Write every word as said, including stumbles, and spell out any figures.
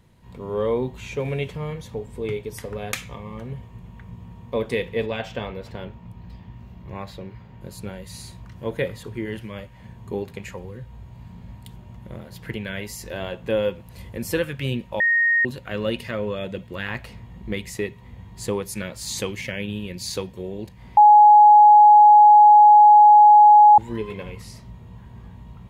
broke so many times. Hopefully it gets to latch on. Oh, it did. It latched on this time. Awesome. That's nice. Okay, so here's my gold controller. Uh, it's pretty nice. Uh, the instead of it being all gold, I like how uh, the black makes it so it's not so shiny and so gold. Really nice.